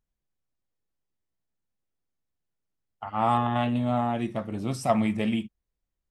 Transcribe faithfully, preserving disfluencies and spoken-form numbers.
Ay, marica, pero eso está muy delicado.